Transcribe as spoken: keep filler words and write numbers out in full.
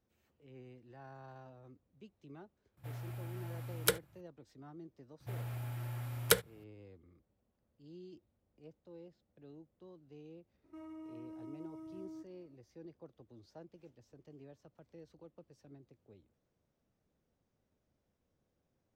Eh, la víctima presenta una data de muerte de aproximadamente doce horas. Eh, y esto es producto de eh, al menos quince lesiones cortopunzantes que presentan en diversas partes de su cuerpo, especialmente el cuello.